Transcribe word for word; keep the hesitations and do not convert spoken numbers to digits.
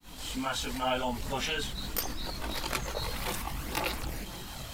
Massive nylon pushers.